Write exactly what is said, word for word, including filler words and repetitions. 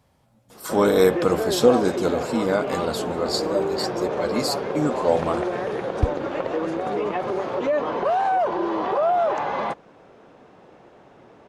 Fue profesor de teología en las universidades de París y Roma.